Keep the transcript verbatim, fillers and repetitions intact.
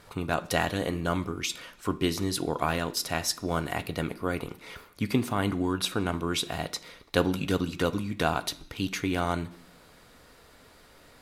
talking about data and numbers for business or I E L T S Task one academic writing. You can find Words for Numbers at w w w dot patreon